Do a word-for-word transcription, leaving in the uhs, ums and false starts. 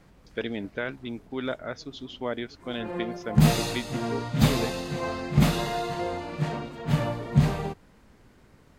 experimental vincula a sus usuarios con el pensamiento crítico y el